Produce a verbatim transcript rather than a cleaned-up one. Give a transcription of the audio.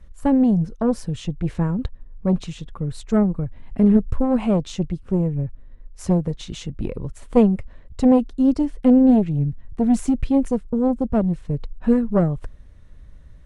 Some means also should be found when she should grow stronger and her poor head should be clearer, so that she should be able to think, to make Edith and Miriam the recipients of all the benefit her wealth